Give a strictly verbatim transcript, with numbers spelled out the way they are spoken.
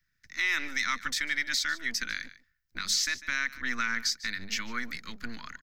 and the opportunity to serve you today. Now sit back, relax, and enjoy the open water.